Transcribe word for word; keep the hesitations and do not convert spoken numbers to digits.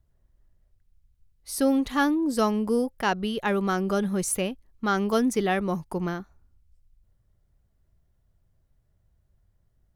চুংথাং, জঙ্গু, কাবি আৰু মাংগন হৈছে মাংগন জিলাৰ মহকুমা।